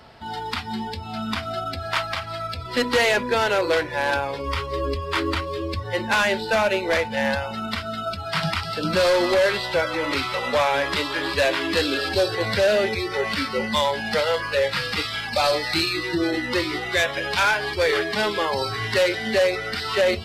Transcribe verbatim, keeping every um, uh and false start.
Today I'm gonna learn how, and I am starting right now. To know where to start, you'll need the y-intercept, then the slope will tell you where to go on from there. If you follow these rules, then you'll grab it, I swear. Come on, stay, stay, stay.